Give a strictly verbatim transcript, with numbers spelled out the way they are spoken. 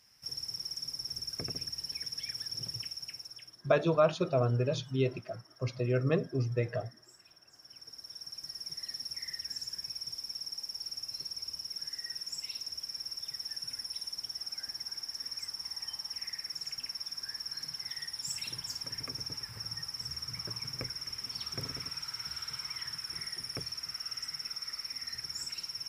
Va jugar sota bandera soviètica, posteriorment uzbeka.